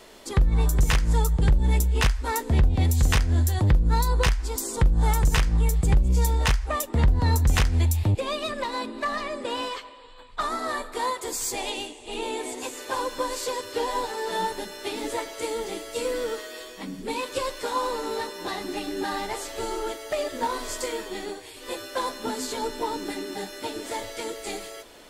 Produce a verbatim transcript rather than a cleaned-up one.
If I was your woman, the things I do to